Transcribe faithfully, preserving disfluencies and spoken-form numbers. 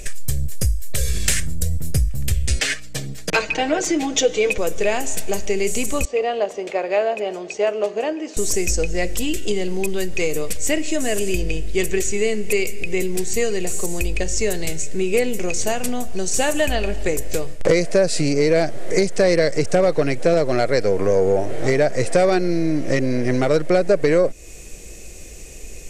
Hasta no hace mucho tiempo atrás, las teletipos eran las encargadas de anunciar los grandes sucesos de aquí y del mundo entero. Sergio Merlini y el presidente del Museo de las Comunicaciones, Miguel Rosarno, nos hablan al respecto. Esta sí era, esta era, estaba conectada con la red O Globo. Era, estaban en, en Mar del Plata, pero